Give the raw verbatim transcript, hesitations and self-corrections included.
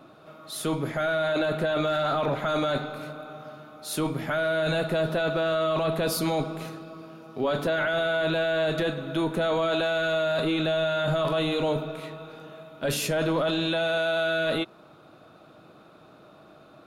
سبحانك ما أرحمك، سبحانك تبارك اسمك وتعالى جدك ولا إله غيرك. أشهد أن لا إله